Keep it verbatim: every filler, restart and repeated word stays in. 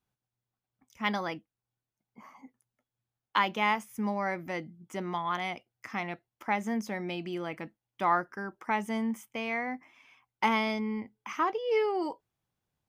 kinda like I guess more of a demonic kind of presence or maybe like a darker presence there. And how do you